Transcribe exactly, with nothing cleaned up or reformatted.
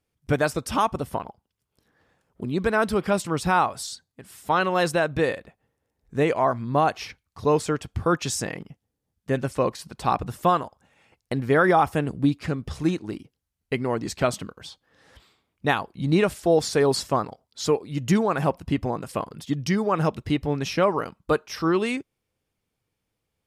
But that's the top of the funnel. When you've been out to a customer's house and finalized that bid, they are much closer to purchasing than the folks at the top of the funnel. And very often, we completely ignore these customers. Now, you need a full sales funnel. So you do want to help the people on the phones. You do want to help the people in the showroom. But truly,